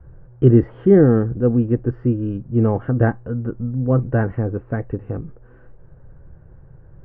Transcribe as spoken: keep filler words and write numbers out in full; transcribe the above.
it is here that we get to see, you know, that what that has affected him.